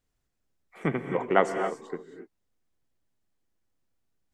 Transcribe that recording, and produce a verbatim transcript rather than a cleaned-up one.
Los clásicos, sí.